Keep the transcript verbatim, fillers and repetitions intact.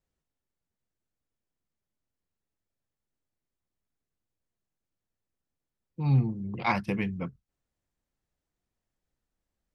อืมอาจจะเป็นแบบ